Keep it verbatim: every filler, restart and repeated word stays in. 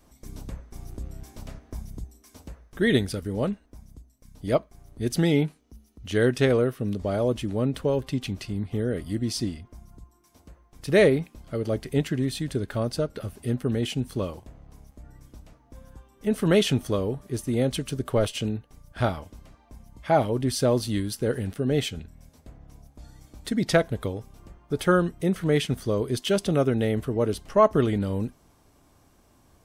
Greetings, everyone. Yep, it's me, Jared Taylor from the Biology one twelve teaching team here at U B C. Today, I would like to introduce you to the concept of information flow. Information flow is the answer to the question, how? How do cells use their information? To be technical, the term information flow is just another name for what is properly known